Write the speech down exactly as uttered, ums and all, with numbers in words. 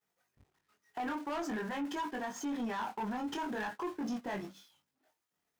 Elle oppose le vainqueur de la Serie A au vainqueur de la Coupe d'Italie.